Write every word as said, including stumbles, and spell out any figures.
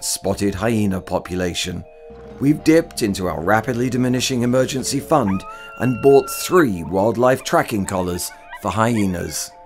spotted hyena population. We've dipped into our rapidly diminishing emergency fund and bought three wildlife tracking collars for hyenas.